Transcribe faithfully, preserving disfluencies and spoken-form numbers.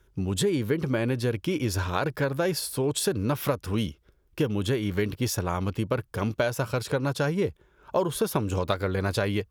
مجھے event manager کی اظہار کردہ اس سوچ سے نفرت ہوئی کہ مجھے ایونٹ کی سلامتی پر کم پیسہ خرچ کرنا چاہیے اور اس سے سمجھوتہ کر لینا چاہیے۔